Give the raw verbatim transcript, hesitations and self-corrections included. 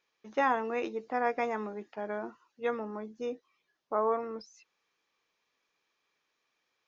Yajyanywe igitaraganya mu bitaro byo mu mujyi wa Worms.